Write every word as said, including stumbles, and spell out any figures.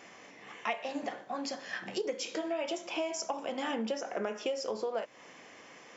I end up on I eat the chicken right just tears off and then I'm just my tears also like